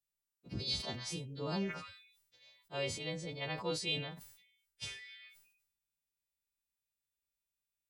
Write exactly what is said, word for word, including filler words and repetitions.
Voy a estar haciendo algo. A ver si le enseñan a cocinar.